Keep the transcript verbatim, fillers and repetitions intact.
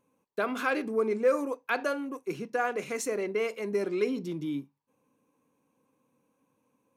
tamharit woni lewru adandu e hitande hesere nde e nder leydi ndi.